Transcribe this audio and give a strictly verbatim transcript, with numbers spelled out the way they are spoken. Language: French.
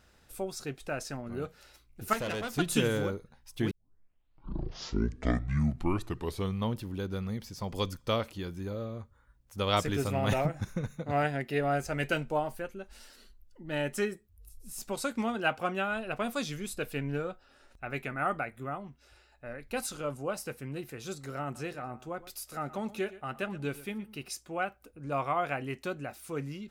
fausse réputation-là. Ouais. Fait que la première fois que tu le vois... Oui. Hooper, c'était pas ça le nom qu'il voulait donner, puis c'est son producteur qui a dit « Ah, tu devrais appeler ça de même. » Ouais, ok, ouais, ça m'étonne pas en fait, là. Mais tu sais, c'est pour ça que moi, la première, la première fois que j'ai vu ce film-là, avec un meilleur background, euh, quand tu revois ce film-là, il fait juste grandir en toi, puis tu te rends compte qu'en termes de film qui exploite l'horreur à l'état de la folie,